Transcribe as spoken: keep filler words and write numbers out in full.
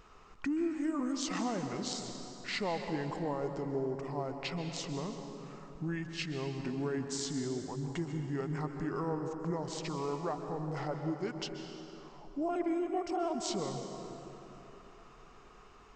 Do you hear His Highness? Sharply inquired the Lord High Chancellor, reaching over the Great Seal and giving the unhappy Earl of Gloucester a rap on the head with it. Why do you not answer?